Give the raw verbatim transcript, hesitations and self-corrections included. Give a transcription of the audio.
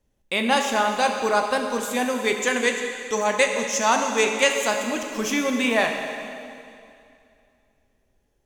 ਇਨ੍ਹਾਂ ਸ਼ਾਨਦਾਰ ਪੁਰਾਤਨ ਕੁਰਸੀਆਂ ਨੂੰ ਵੇਚਣ ਵਿੱਚ ਤੁਹਾਡੇ ਉਤਸ਼ਾਹ ਨੂੰ ਵੇਖ ਕੇ ਸੱਚਮੁੱਚ ਖੁਸ਼ੀ ਹੁੰਦੀ ਹੈ।